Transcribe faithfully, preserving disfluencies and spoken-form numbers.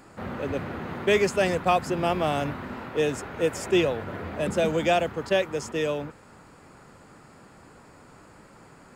The biggest thing that pops in my mind is it's steel, and so we got to protect the steel.